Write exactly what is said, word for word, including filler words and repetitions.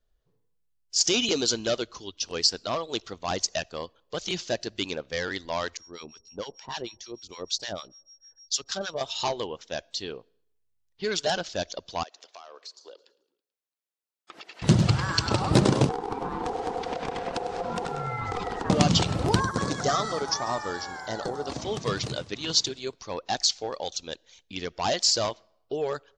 Stadium is another cool choice that not only provides echo, but the effect of being in a very large room with no padding to absorb sound. So kind of a hollow effect too. Here's that effect applied to the fireworks clip. Watching, you can download a trial version and order the full version of Video Studio Pro X four Ultimate either by itself or